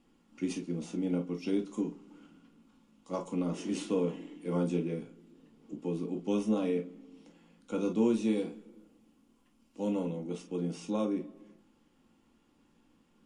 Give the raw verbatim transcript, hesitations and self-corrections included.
Prisjetimo se mi na početku kako nas Hristovo evanđelje upoznaje. Kada dođe ponovno Gospodin slavi,